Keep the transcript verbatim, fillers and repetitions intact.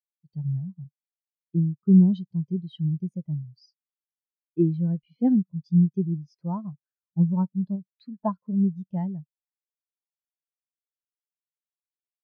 Turner et comment j'ai tenté de surmonter cette annonce. Et j'aurais pu faire une continuité de l'histoire en vous racontant tout le parcours médical